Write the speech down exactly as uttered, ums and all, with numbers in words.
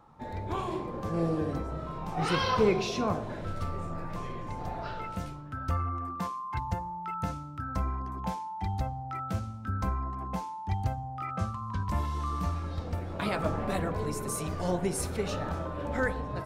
There's a big shark. I have a better place to see all these fish at. Hurry, let's